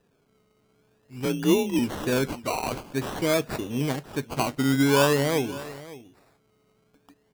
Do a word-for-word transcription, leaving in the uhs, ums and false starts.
The Google search bar is searching at the top of the U R L.